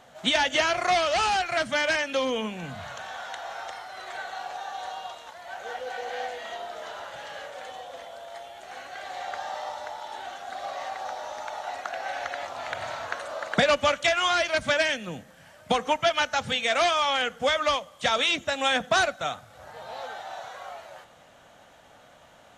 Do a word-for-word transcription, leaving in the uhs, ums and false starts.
Y allá rodó el referéndum. Pero ¿por qué no hay referéndum? Por culpa de Mata Figueroa, el pueblo chavista en Nueva Esparta.